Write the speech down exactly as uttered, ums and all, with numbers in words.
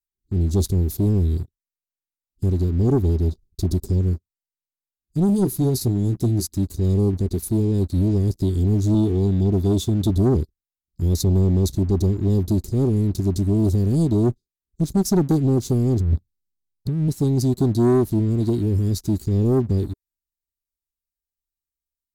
when you just aren't feeling it. How to get motivated to declutter. I know how it feels to want things decluttered, but to feel like you lack the energy or motivation to do it. I also know most people don't love decluttering to the degree that I do, which makes it a bit more challenging. There are things you can do if you want to get your house decluttered, but